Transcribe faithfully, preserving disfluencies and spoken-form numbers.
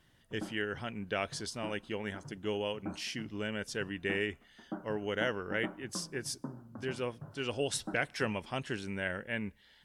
if you're hunting ducks, it's not like you only have to go out and shoot limits every day or whatever, right? It's it's there's a there's a whole spectrum of hunters in there, and